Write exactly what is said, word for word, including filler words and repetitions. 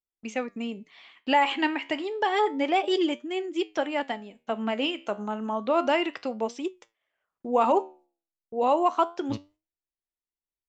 بيساوي اتنين. لأ إحنا محتاجين بقى نلاقي الاتنين دي بطريقة تانية، طب ما ليه؟ طب ما الموضوع direct وبسيط وأهو، وهو خط مس إمم.